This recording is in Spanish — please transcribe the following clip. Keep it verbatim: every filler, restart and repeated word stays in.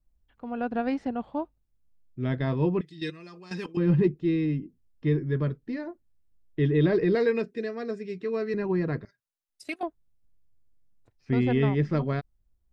Como la otra vez se enojó. La cagó porque llenó la weá de hueones que, que de partida. El, el, Ale el Ale nos tiene mal, así que qué weá viene a huear acá. Sí, po. Sí, Entonces no, y esa no. weá